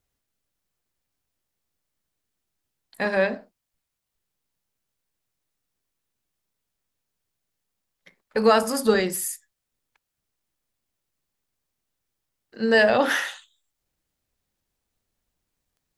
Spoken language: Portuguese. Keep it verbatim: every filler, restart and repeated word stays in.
Aham. Eu gosto dos dois. Não.